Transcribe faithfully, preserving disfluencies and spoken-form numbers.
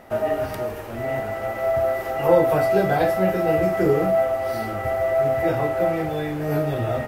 Oh, first le batsman is Anithu. How come you know him?